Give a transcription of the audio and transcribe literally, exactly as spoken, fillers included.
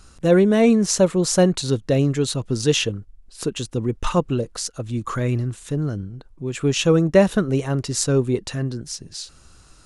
There remain several centres of dangerous opposition, such as the republics of Ukraine and Finland, which were showing definitely anti-Soviet tendencies.